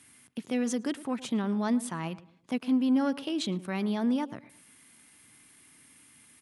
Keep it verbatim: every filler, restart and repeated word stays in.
If there is a good fortune on one side, there can be no occasion for any on the other.